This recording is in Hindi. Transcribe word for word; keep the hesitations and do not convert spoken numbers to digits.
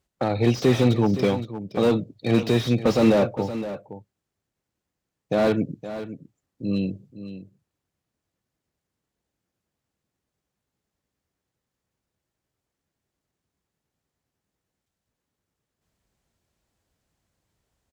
हिल स्टेशंस हिल घूमते हो? स्टेशंस घूमते हो? मतलब हिल मतलब स्टेशन हिल पसंद है स्टेशन आपको? पसंद है आपको? यार। यार। हम्म। हम्म।